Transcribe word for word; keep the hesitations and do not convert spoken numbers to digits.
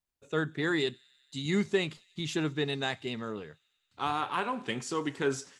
third period. Do you think he should have been in that game earlier? Uh, I don't think so, because